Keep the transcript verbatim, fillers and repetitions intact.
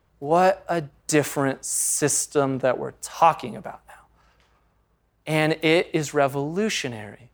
What a different system that we're talking about now. And it is revolutionary.